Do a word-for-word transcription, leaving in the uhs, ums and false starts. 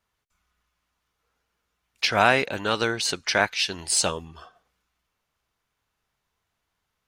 Try another subtraction sum.